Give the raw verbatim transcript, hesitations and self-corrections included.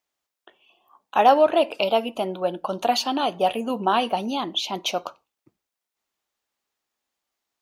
Arau horrek eragiten duen kontraesana jarri du mahai gainean Santxok.